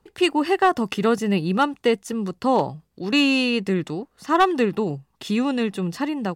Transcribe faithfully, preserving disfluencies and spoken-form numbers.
피고 해가 더 길어지는 이맘때쯤부터 우리들도 사람들도 기운을 좀 차린다고